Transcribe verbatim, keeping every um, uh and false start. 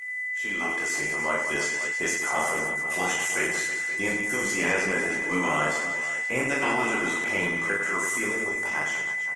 She loved to see him like this, his confident, flushed face, the enthusiasm in his blue eyes, and the knowledge of his pain pricked her feeling with passion.